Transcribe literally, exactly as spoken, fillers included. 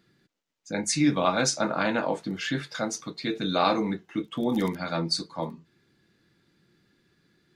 Sein Ziel war es, an eine auf dem Schiff transportierte Ladung mit Plutonium heranzukommen.